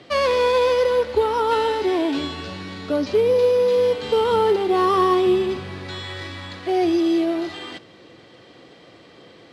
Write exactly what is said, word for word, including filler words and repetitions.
Il cuore così volerai e io